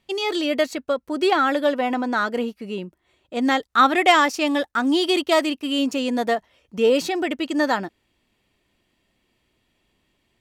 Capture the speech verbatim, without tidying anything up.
Senior leadership പുതിയ ആളുകൾ വേണമെന്ന് ആഗ്രഹിക്കുകയും എന്നാൽ അവരുടെ ആശയങ്ങൾ അംഗീകരിക്കാതിരിക്കുകയും ചെയ്യുന്നത് ദേഷ്യം പിടിപ്പിക്കുന്നതാണ്.